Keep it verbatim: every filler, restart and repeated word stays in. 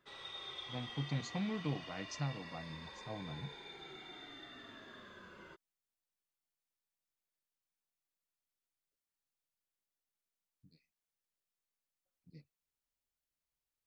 그럼 보통 선물도 말차로 많이 사오나요? 네, 네.